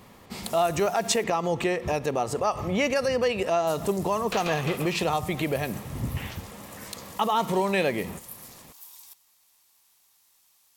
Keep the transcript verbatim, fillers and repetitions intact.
जो अच्छे कामों के एतबार से। ये कहता है कि भाई तुम कौन हो? क्या मैं बिश्र हाफी की बहन। अब आप रोने लगे।